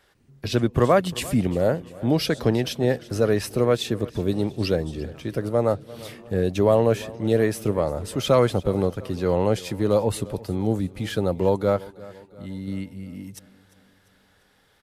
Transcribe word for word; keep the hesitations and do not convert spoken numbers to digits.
Żeby prowadzić firmę, muszę koniecznie zarejestrować się w odpowiednim urzędzie, czyli tak zwana działalność nierejestrowana. Słyszałeś na pewno o takiej działalności, wiele osób o tym mówi, pisze na blogach i, i